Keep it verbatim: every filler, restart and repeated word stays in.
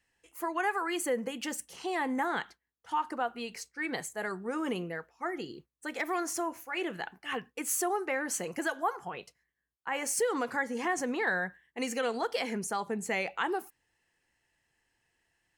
For whatever reason, they just cannot talk about the extremists that are ruining their party. It's like everyone's so afraid of them. God, it's so embarrassing. Because at one point, I assume McCarthy has a mirror and he's going to look at himself and say, I'm a